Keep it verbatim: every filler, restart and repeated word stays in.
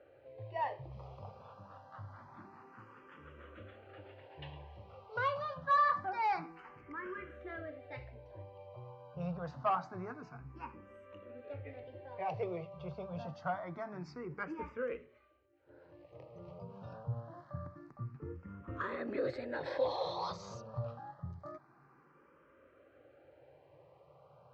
Go. Mine went faster. Mine went slower the second time. You think it was faster the other time? Yes. It was definitely faster. Yeah, I think we, do you think we should try it again and see? Best yeah. of three. I am using the force.